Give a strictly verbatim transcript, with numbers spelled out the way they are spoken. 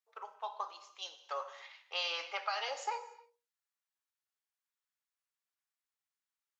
pero un poco distinto. Eh, ¿Te parece?